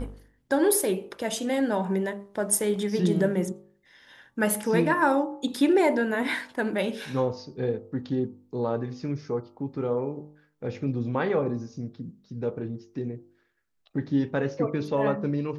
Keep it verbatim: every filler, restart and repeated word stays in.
Então não sei, porque a China é enorme, né? Pode ser dividida Sim, mesmo. Mas que sim. legal. E que medo, né? Também. Nossa, é, porque lá deve ser um choque cultural, acho que um dos maiores, assim, que, que dá pra gente ter, né? Porque parece que o Pois pessoal lá é. também não